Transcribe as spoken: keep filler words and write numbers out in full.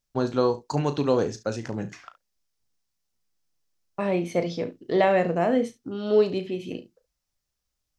¿Cómo es lo, cómo tú lo ves, básicamente? Ay, Sergio, la verdad es muy difícil.